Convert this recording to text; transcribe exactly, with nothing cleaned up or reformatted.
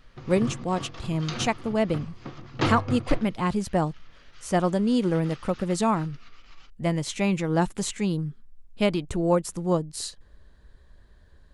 Wrench watched him check the webbing, count the equipment at his belt, settle the needler in the crook of his arm. Then the stranger left the stream, headed towards the woods.